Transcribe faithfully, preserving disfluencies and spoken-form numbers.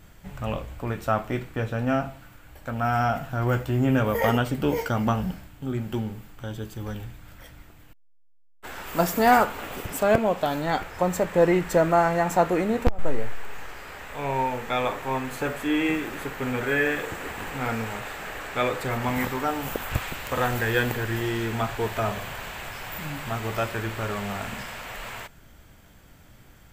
Kalau kulit sapi itu biasanya kena hawa dingin ya Pak, panas itu gampang ngelintung bahasa Jawanya. Masnya, saya mau tanya, konsep dari jamaah yang satu ini itu apa ya? Oh, kalau konsep sih sebenarnya nganu Mas. Kalau jamang itu kan perandaian dari mahkota, hmm. mahkota dari barongan.